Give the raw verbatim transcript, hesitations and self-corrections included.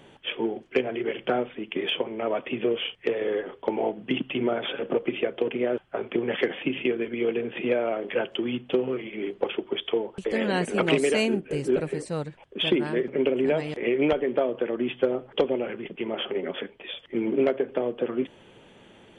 su plena libertad y que son abatidos eh, como víctimas propiciatorias ante un ejercicio de violencia gratuito y, por supuesto, víctimas eh, inocentes, primera, la, profesor. Sí, en realidad, en un atentado terrorista todas las víctimas son inocentes. En un atentado terrorista